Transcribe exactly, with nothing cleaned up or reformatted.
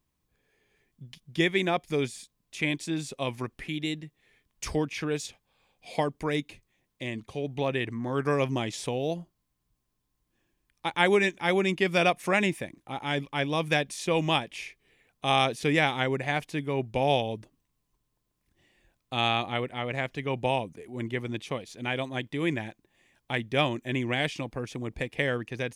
G- giving up those chances of repeated, torturous heartbreak and cold-blooded murder of my soul, I, I wouldn't. I wouldn't give that up for anything. I I, I love that so much. Uh, so yeah, I would have to go bald. Uh, I would I would have to go bald when given the choice, and I don't like doing that. I don't. Any rational person would pick hair because that's